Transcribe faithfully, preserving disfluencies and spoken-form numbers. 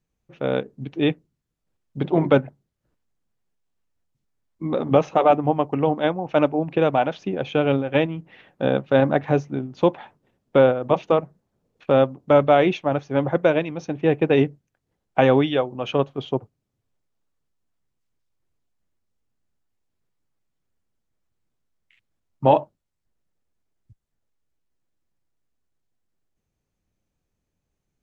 فبت ايه بتقوم بدري. ب- بصحى بعد ما هما كلهم قاموا، فانا بقوم كده مع نفسي اشغل اغاني، آه، فاهم، اجهز للصبح، ب- بفطر، فبعيش مع نفسي. انا بحب اغاني مثلا فيها كده ايه، حيويه ونشاط في الصبح. ما هو